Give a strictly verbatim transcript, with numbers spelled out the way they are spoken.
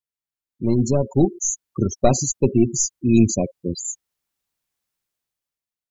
Menja cucs, crustacis petits i insectes.